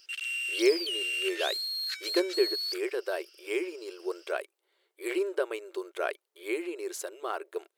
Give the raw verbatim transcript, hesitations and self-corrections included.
ஏழினில் ஏழாய் இகந்தெழுத்தேழதாய் ஏழினில் ஒன்றாய் இழிந்தமைந்தொன்றாய் ஏழினிற் சன்மார்க்கம்